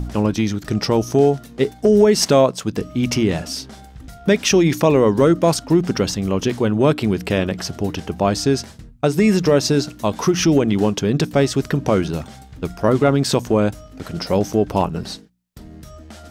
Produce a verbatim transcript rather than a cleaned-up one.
technologies with Control four, it always starts with the E T S. Make sure you follow a robust group addressing logic when working with K N X supported devices, as these addresses are crucial when you want to interface with Composer, the programming software for Control four partners.